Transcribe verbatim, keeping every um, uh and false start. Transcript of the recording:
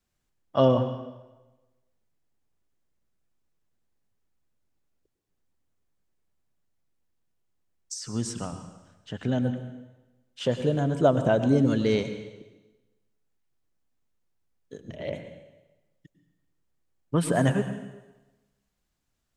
اه. سويسرا. شكلنا شكلنا هنطلع متعادلين ولا ايه؟ إيه. بص انا فاكر.